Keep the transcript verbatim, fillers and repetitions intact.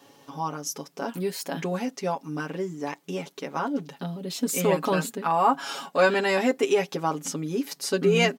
Haraldsdotter. Just det. Då hette jag Maria Ekevald. Ja, det känns så egentligen konstigt. Ja, och jag menar jag hette Ekevald som gift, så det mm.